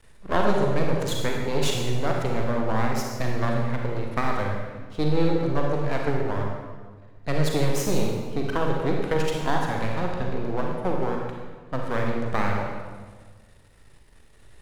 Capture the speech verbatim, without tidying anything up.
While in the middle of this great nation knew nothing of our wise and loving Heavenly Father, he knew and loved them everyone. And as we have seen, he called a Greek Christian author to help him in the wonderful work of writing the Bible.